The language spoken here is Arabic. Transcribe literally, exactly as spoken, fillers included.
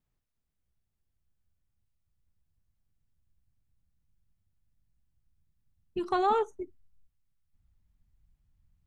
يا خلاص.